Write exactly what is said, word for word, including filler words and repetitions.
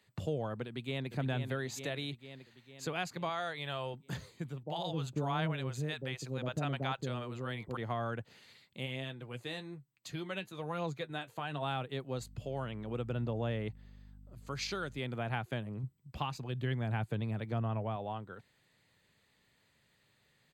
poor, but it began to come down very steady. So Escobar, you know, the ball was dry when it was hit, basically. By the time it got to him, it was raining pretty hard. And within two minutes of the Royals getting that final out, it was pouring. It would have been a delay for sure at the end of that half inning, possibly during that half inning had it gone on a while longer.